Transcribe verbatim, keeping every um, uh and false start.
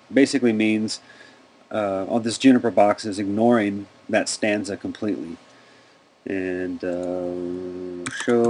basically means uh, on this Juniper box is ignoring that stanza completely. And uh, show